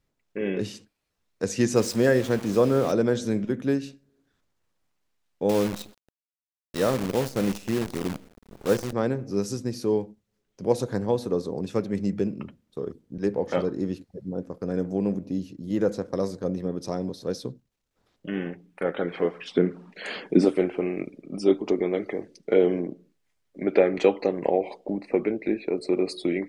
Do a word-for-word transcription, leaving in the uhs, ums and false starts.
Mhm. Ich, es hier ist das Meer, hier scheint die Sonne, alle Menschen sind glücklich und ja, du brauchst da nicht viel. So, du, weißt du, was ich meine? So, das ist nicht so, du brauchst doch kein Haus oder so und ich wollte mich nie binden. So, ich lebe auch schon Ja. seit Ewigkeiten einfach in einer Wohnung, die ich jederzeit verlassen kann, nicht mehr bezahlen muss, weißt du? Mhm. Ja, kann ich voll verstehen. Ist auf jeden Fall ein sehr guter Gedanke. Ähm, mit deinem Job dann auch gut verbindlich, also dass du